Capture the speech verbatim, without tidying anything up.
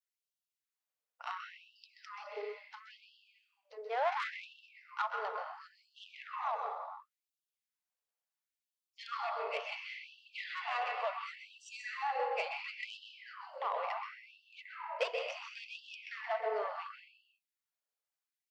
Ờ, tôi tôi nhớ lại ông là một người đúng không? Ờ, vậy hả? Hai cái vật sao luôn kể không nổi ông. Ít con người